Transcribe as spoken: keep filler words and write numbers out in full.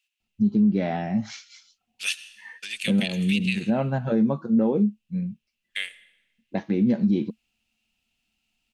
như chân gà. Như kiểu là nhìn nó, nó hơi mất cân đối. Ừ. Ừ. Đặc điểm nhận diện